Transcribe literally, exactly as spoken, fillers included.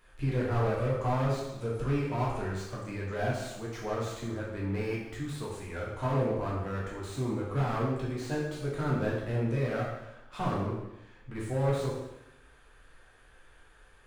Peter, however, caused the three authors of the address, which was to have been made to Sophia, calling upon her to assume the crown, to be sent to the convent, and there hung before Sophia.